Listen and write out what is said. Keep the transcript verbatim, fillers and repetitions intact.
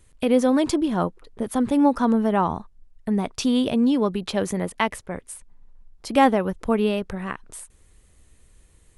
It is only to be hoped that something will come of it all, and that T and you will be chosen as experts, together with Portier perhaps.